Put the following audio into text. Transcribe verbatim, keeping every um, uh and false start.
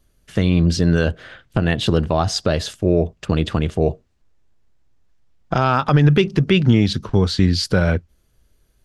themes in the financial advice space for twenty twenty-four? Uh, I mean, the big the big news, of course, is the